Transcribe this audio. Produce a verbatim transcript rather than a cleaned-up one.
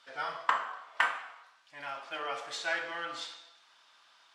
They're done. And I'll clear off the sideburns.